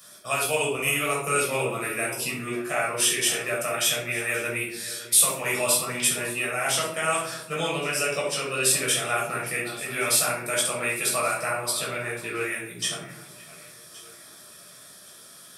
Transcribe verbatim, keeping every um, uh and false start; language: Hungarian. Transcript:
Ha ez valóban így van, akkor ez valóban egy rendkívül káros és egyáltalán semmilyen érdemi szakmai haszna nincsen egy ilyen ársapkának. De mondom, ezzel kapcsolatban hogy szívesen látnánk egy, egy olyan számítást, amelyik ezt alátámasztja, mert egyébként ilyen nincsen.